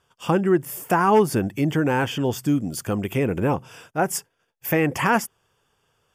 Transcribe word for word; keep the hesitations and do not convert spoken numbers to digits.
one hundred thousand international students come to Canada. Now, that's fantastic.